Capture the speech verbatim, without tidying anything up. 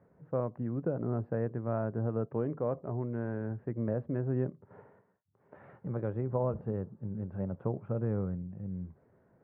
for at blive uddannet, og sagde, at det, var, det havde været drøn godt, og hun øh, fik en masse med sig hjem. Ja, man kan jo se i forhold til en, en træner to, så er det jo en, en,